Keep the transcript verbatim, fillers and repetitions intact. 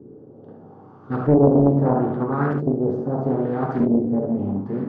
La probabilità di trovare degli stati alleati militarmente